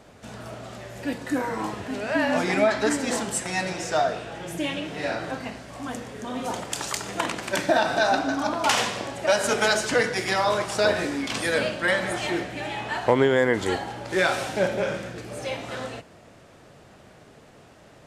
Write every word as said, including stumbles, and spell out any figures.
Good girl. Good. Good. Oh, you know what? Let's do some standing side. Standing? Yeah. Okay. Come on. Mommy light. Come on. Mama light. Let's go. That's the best trick. They get all excited and you get a brand new shoe. Whole new energy. Yeah.